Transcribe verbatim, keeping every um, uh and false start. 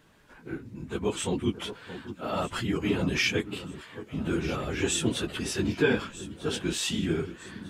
D'abord sans doute, a priori un échec de la gestion de cette crise sanitaire, parce que si euh,